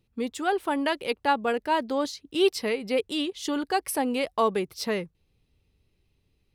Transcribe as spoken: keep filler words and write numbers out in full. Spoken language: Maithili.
म्यूचुअल फंडक एकटा बड़का दोष ई छै जे ई शुल्कक सङ्गे अबैत छै।